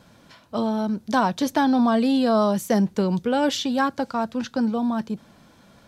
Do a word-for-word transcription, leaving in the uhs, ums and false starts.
Da, aceste anomalii se întâmplă și iată că atunci când luăm atitudine